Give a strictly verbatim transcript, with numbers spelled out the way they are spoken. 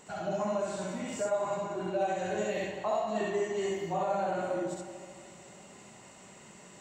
मोहम्मद शफी साहब रहमतुल्लाह अलैह ने अपने बेटे मौलाना